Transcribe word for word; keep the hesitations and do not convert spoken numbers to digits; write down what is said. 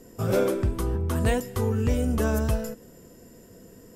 anetulinda.